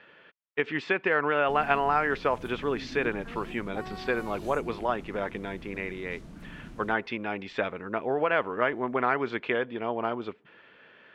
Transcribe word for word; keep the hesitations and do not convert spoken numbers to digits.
if you sit there and really allow, and allow yourself to just really sit in it for a few minutes and sit in like what it was like back in nineteen eighty-eight or nineteen ninety-seven or no, or whatever, right? When when I was a kid, you know, when I was a